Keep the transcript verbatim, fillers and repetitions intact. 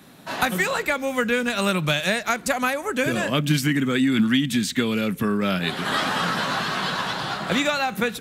I feel like I'm overdoing it a little bit. Am I overdoing no, it? I'm just thinking about you and Regis going out for a ride. Have you got that picture?